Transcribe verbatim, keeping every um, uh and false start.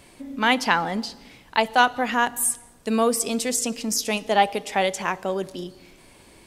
My challenge, I thought perhaps the most interesting constraint that I could try to tackle would be